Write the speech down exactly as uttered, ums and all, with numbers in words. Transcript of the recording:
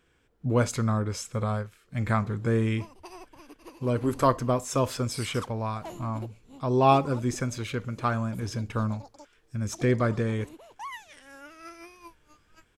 Western artists that I've encountered. They, like we've talked about self-censorship a lot. Um, a lot of the censorship in Thailand is internal, and it's day by day.